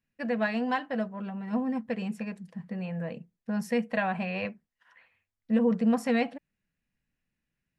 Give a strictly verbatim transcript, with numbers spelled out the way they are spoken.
que te paguen mal, pero por lo menos una experiencia que tú estás teniendo ahí. Entonces trabajé los últimos semestres